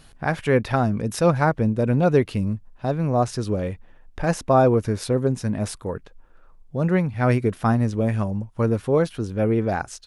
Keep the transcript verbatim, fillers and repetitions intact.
After a time it so happened that another king, having lost his way, passed by with his servants and escort, wondering how he could find his way home, for the forest was very vast.